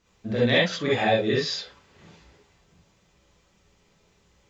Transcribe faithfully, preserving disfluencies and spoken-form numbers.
The next we have is